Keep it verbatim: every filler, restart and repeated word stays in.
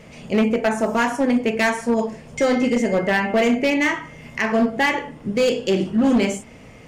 en este paso a paso, en este caso Chonchi, que se encontraba en cuarentena, a contar del lunes